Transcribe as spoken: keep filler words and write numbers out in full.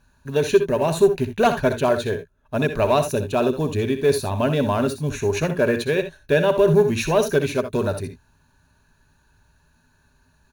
માર્ગદર્શિત પ્રવાસો કેટલા ખર્ચાળ છે અને પ્રવાસ સંચાલકો જે રીતે સામાન્ય માણસનું શોષણ કરે છે તેના પર હું વિશ્વાસ કરી શકતો નથી.